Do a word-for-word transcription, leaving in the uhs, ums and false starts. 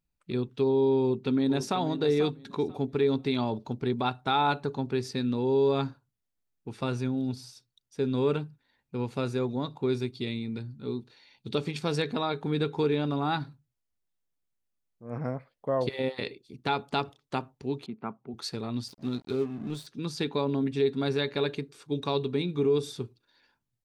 Eu tô também Tô nessa também onda aí. nessa Eu co- comprei ontem, ó. Comprei batata, comprei cenoura. Vou fazer uns cenoura. Eu vou fazer alguma coisa aqui ainda. Eu, eu tô a fim de fazer aquela comida coreana lá, Aham. que Qual? é tá tá tapuki, tapuki, sei lá, não, não- eu não, não sei qual é o nome direito, mas é aquela que fica um caldo bem grosso.